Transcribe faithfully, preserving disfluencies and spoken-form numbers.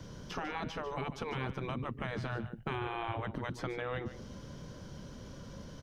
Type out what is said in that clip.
try to optimize the load replacer uh, with, with some new